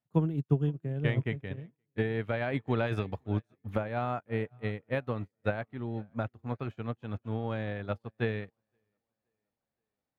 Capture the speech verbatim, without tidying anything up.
כל מיני איתורים כאלה. כן, כן, כן. והיה איקולייזר בחוץ, והיה אדון, זה היה כאילו מהתוכנות הראשונות שנתנו לעשות